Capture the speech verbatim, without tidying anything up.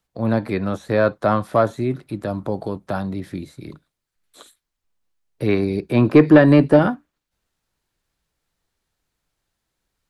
Una que no sea tan fácil y tampoco tan difícil. Eh, ¿en qué planeta